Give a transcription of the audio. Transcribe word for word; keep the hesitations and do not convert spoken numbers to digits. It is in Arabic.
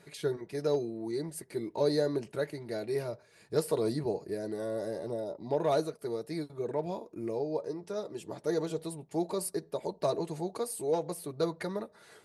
اكشن كده ويمسك الاي يعمل تراكنج عليها. يا اسطى رهيبه يعني. انا أنا مره عايزك تبقى تيجي تجربها، اللي هو انت مش محتاج يا باشا تظبط فوكس، انت حط على الاوتو فوكس وقف بس قدام الكاميرا